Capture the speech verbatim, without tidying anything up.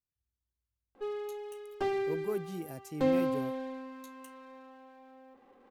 ogójì àti mẹ́jọ.